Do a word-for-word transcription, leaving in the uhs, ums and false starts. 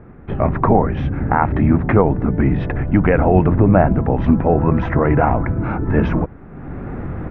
Of course, after you've killed the beast, you get hold of the mandibles and pull them straight out. This way.